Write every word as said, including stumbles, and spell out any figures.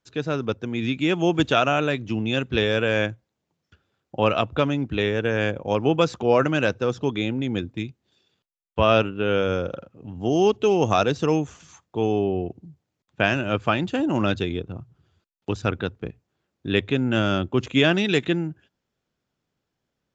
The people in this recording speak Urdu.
اس کے ساتھ بدتمیزی کی ہے. وہ بیچارہ لائک جونیئر پلیئر ہے اور اپ کمنگ پلیئر ہے اور وہ بس اسکواڈ میں رہتا ہے, اس کو گیم نہیں ملتی. پر وہ تو حارث رؤف کو فائن شائن ہونا چاہیے تھا اس حرکت پہ, لیکن کچھ کیا نہیں. لیکن